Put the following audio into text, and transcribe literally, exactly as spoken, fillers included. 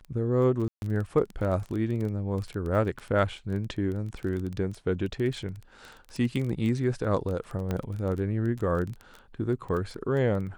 The road was a mere footpath leading in the most erratic fashion into and through the dense vegetation, seeking the easiest outlet from it without any regard to the course it ran.